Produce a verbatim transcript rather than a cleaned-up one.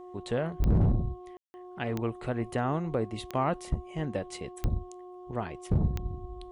footer. I will cut it down by this part, and that's it. Right.